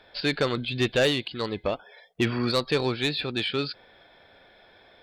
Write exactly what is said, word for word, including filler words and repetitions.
c'est comme du détail et qui n'en est pas, et vous vous interrogez sur des choses